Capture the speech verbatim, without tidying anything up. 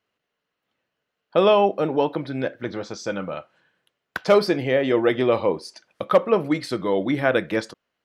Hello and welcome to Netflix versus Cinema. Tosin here, your regular host. A couple of weeks ago, we had a guest